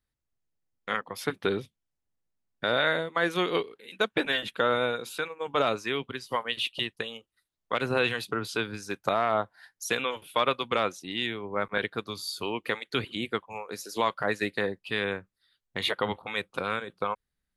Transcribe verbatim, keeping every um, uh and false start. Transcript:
Ah, com certeza. É, mas o- o- independente, cara, sendo no Brasil, principalmente que tem várias regiões para você visitar, sendo fora do Brasil, a América do Sul, que é muito rica com esses locais aí que, é- que é- a gente acaba comentando, então.